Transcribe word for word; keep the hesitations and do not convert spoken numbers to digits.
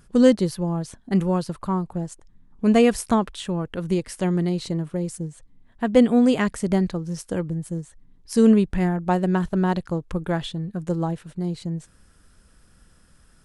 religious wars, and wars of conquest, when they have stopped short of the extermination of races, have been only accidental disturbances, soon repaired by the mathematical progression of the life of nations.